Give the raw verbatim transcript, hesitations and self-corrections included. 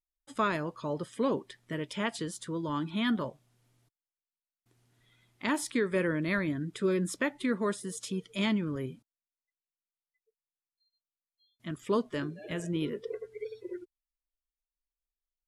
file called a float that attaches to a long handle. Ask your veterinarian to inspect your horse's teeth annually and float them as needed.